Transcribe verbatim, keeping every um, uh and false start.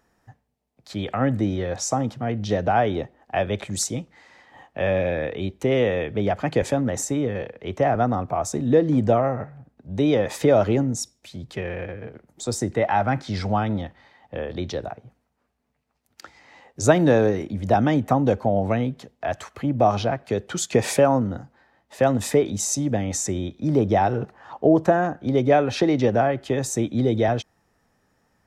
qui est un des euh, cinq maîtres Jedi avec Lucien, euh, était, ben, il apprend que Fenn ben, euh, était avant dans le passé le leader des euh, Féorines, puis que ça, c'était avant qu'ils joignent euh, les Jedi. Zane, euh, évidemment, il tente de convaincre à tout prix Borjak que tout ce que Fenn, Fenn fait ici, ben, c'est illégal. Autant illégal chez les Jedi que c'est illégal